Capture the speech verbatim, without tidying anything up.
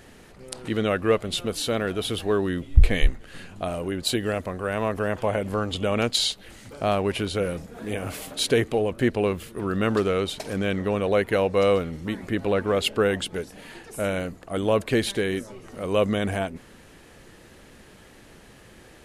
Even though I grew up in Smith Center, this is where we came. Uh, we would see Grandpa and Grandma. Grandpa had Vern's Donuts, uh, which is a you know, staple of people who remember those, and then going to Lake Elbow and meeting people like Russ Briggs. But uh, I love K-State. I love Manhattan.